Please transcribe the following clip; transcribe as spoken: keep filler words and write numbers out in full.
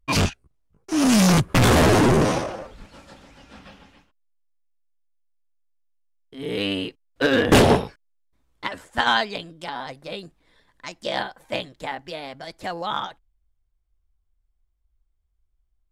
A fallen garden. I don't think I'll be able to walk